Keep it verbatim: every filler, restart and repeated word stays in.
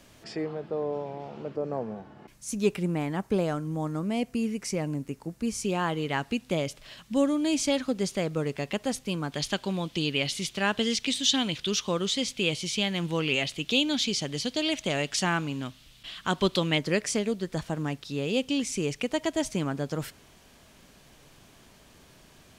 Με το, με το νόμο. Συγκεκριμένα, πλέον μόνο με επίδειξη αρνητικού πι σι αρ ή rapid test μπορούν να εισέρχονται στα εμπορικά καταστήματα, στα κομμωτήρια, στις τράπεζες και στους ανοιχτούς χώρους εστίασης οι ανεμβολίαστοι και οι νοσήσαντες το τελευταίο εξάμηνο. Από το μέτρο εξαιρούνται τα φαρμακεία, οι εκκλησίες και τα καταστήματα τροφίμων.